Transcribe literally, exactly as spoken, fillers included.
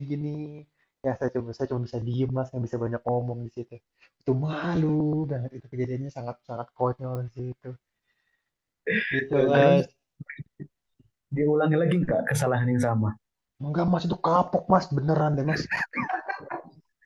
gini. Ya saya coba saya cuma bisa diem mas, nggak bisa banyak ngomong di situ. Itu malu banget, itu kejadiannya sangat sangat konyol di situ. Gitu Terus mas. diulangi lagi nggak kesalahan yang sama? Enggak mas, itu kapok mas, beneran deh mas.